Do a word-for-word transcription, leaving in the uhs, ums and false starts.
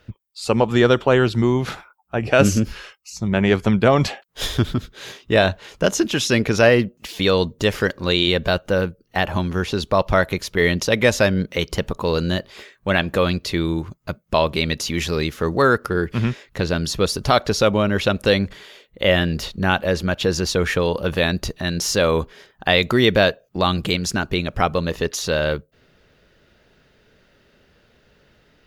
some of the other players move, I guess. Mm-hmm. So many of them don't. Yeah, that's interesting because I feel differently about the at-home versus ballpark experience. I guess I'm atypical in that when I'm going to a ball game, it's usually for work or because mm-hmm. I'm supposed to talk to someone or something, and not as much as a social event. And so I agree about long games not being a problem if it's uh,